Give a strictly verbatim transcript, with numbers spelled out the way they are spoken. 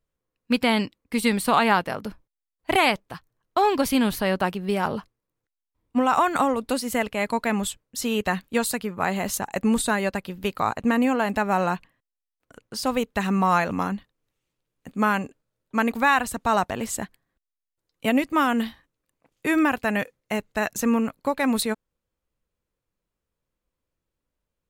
Miten kysymys on ajateltu? Reetta, onko sinussa jotakin vialla? Mulla on ollut tosi selkeä kokemus siitä jossakin vaiheessa, että musta on jotakin vikaa. Että mä en jollain tavalla sovi tähän maailmaan. Että mä oon, mä oon niin kuin väärässä palapelissä. Ja nyt mä oon ymmärtänyt, että se mun kokemus jo